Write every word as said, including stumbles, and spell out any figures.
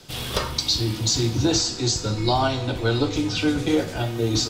So you can see this is the line that we're looking through here, and these